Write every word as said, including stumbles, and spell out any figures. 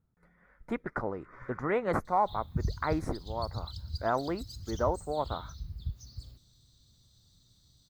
Typically, the drink is topped up with iced water, rarely without water.